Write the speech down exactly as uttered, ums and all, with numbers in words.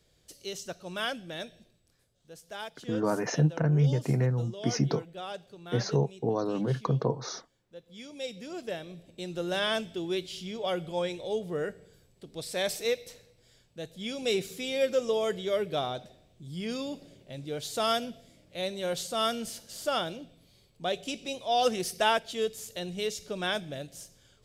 Lo adecentan y ya tienen un pisito, eso o a dormir con todos. That you may do them in the land to which you are going over to possess it, that you may fear the Lord your God, you and your son and your son's son, by keeping all his statutes and his commandments,